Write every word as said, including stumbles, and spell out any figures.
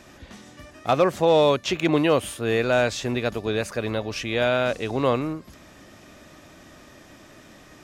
Adolfo Txiki Muñoz, ela sindikatuko idazkari nagusia, egunon.